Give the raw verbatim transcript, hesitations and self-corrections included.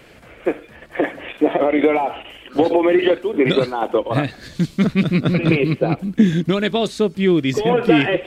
no, ritornato. Buon pomeriggio a tutti, ritornato. Ora. Non ne posso più di sentire. È